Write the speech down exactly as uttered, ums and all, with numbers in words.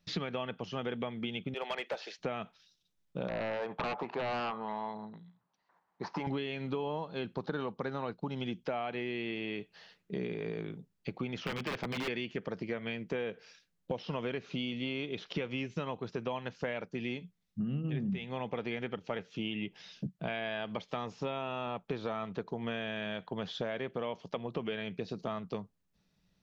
tantissime donne possono avere bambini, quindi l'umanità si sta eh, in pratica mh, estinguendo e il potere lo prendono alcuni militari e, e quindi solamente le famiglie ricche praticamente possono avere figli e schiavizzano queste donne fertili mm. e le tengono praticamente per fare figli. È abbastanza pesante come, come serie, però fatta molto bene, mi piace tanto.